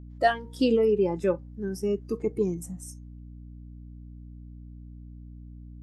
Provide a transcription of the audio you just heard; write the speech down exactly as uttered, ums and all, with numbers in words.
tranquilo, diría yo. No sé, ¿tú qué piensas?